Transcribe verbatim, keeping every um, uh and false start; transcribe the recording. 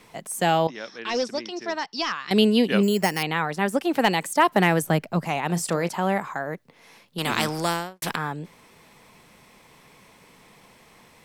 So yep, I was looking for that. Yeah. I mean, you, yep. you need that nine hours. And I was looking for the next step, and I was like, okay, I'm a storyteller at heart. You know, I love, um,